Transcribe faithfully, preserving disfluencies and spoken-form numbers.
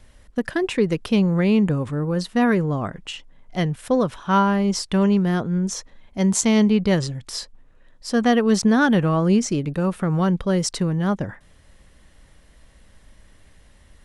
The country the king reigned over was very large, and full of high, stony mountains and sandy deserts, so that it was not at all easy to go from one place to another.